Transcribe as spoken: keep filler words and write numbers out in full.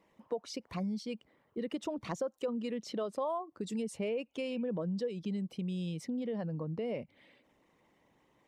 복식, 단식 이렇게 총 다섯 경기를 치러서 그중에 세 게임을 먼저 이기는 팀이 승리를 하는 건데